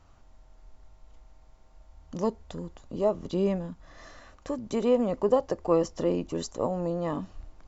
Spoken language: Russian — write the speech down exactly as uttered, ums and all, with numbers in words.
вот тут я время тут в деревне куда такое строительство у меня